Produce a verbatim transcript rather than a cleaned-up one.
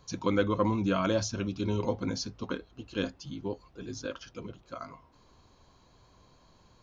Seconda guerra mondiale, ha servito in Europa nel settore ricreativo dell'esercito americano.